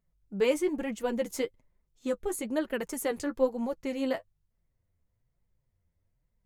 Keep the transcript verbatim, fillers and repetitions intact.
Basin bridge வந்துடுச்சு. எப்போ signal கிடைச்சு சென்ட்ரல் போகுமோ தெரியல.